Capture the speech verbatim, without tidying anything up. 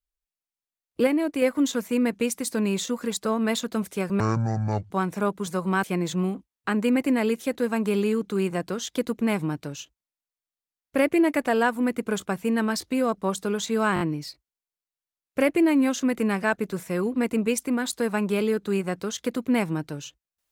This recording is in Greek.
Λένε ότι έχουν σωθεί με πίστη στον Ιησού Χριστό μέσω των φτιαγμένων από ανθρώπους δογματιανισμού, αντί με την αλήθεια του Ευαγγελίου του Ύδατος και του Πνεύματος. Πρέπει να καταλάβουμε τι προσπαθεί να μας πει ο Απόστολος Ιωάννης. Πρέπει να νιώσουμε την αγάπη του Θεού με την πίστη μας στο Ευαγγέλιο του Ύδατος και του Πνεύματος.